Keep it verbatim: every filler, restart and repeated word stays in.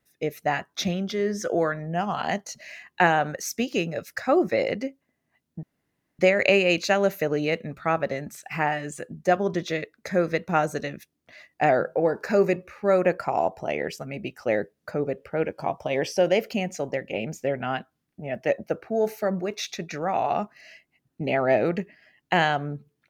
if that changes or not. Um, speaking of COVID, their A H L affiliate in Providence has double-digit COVID positive or, or COVID protocol players. Let me be clear, COVID protocol players. So they've canceled their games. They're not, you know, the, the pool from which to draw narrowed. Um,